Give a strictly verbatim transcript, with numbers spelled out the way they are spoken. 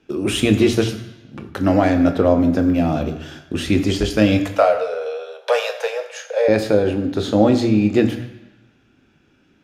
os cientistas, que não é naturalmente a minha área, os cientistas têm que estar bem atentos a essas mutações e dentro